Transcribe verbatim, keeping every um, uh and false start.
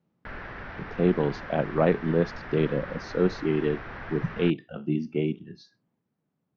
The tables at right list data associated with eight of these gauges.